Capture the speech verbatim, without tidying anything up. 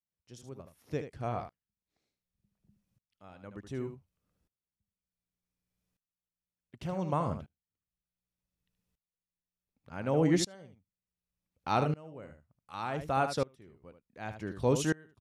just with a thick cock. Uh, number two, Kellen Mond. I know what you're saying. Out of nowhere. I thought so too, but after closer